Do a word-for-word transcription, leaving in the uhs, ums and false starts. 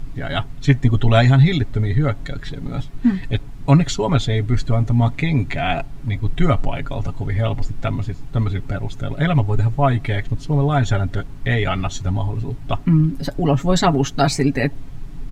Ja, ja sitten niin tulee ihan hillittömiä hyökkäyksiä myös. Hmm. Et onneksi Suomessa ei pysty antamaan kenkää niin kuin työpaikalta kovin helposti tämmöisillä perusteilla. Elämä voi tehdä vaikeaksi, mutta Suomen lainsäädäntö ei anna sitä mahdollisuutta. Hmm. Ulos voi savustaa silti, että